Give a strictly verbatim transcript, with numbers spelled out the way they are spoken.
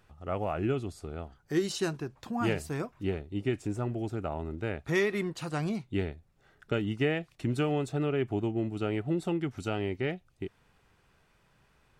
라고 알려줬어요. A씨한테 통화했어요? 예, 예, 이게 진상보고서에 나오는데 배림 차장이? 예, 그러니까 이게 김정은 채널A 보도본부장이 홍성규 부장에게